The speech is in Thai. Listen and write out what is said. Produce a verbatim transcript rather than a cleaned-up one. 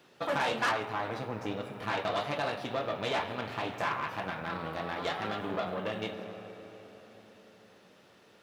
ไทยไทยไทยไม่ใช่คนจีนก็ไทยแต่ว่าแค่กำลังคิดว่าแบบไม่อยากให้มันไทยจ๋าขนาดนั้นเหมือนกันนะอยากให้มันดูแบบโมเดิร์นนิด